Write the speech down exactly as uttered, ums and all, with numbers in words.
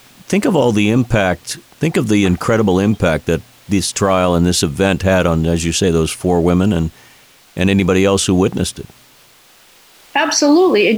think of all the impact, think of the incredible impact that this trial and this event had on, as you say, those four women and, and anybody else who witnessed it. Absolutely.